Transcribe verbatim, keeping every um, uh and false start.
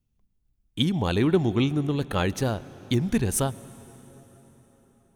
ഈ മലയുടെ മുകളിൽ നിന്നുള്ള കാഴ്ച എന്ത് രസാ!